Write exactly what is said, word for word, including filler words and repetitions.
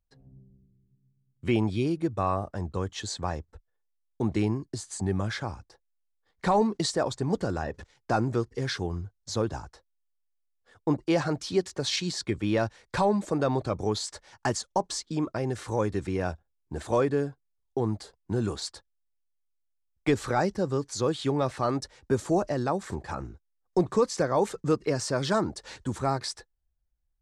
Wen je gebar ein deutsches Weib, um den ist's nimmer schad. Kaum ist er aus dem Mutterleib, dann wird er schon Soldat. Und er hantiert das Schießgewehr kaum von der Mutterbrust, als ob's ihm eine Freude wär, ne Freude und ne Lust. Gefreiter wird solch junger Fant, bevor er laufen kann. Und kurz darauf wird er Sergeant. Du fragst,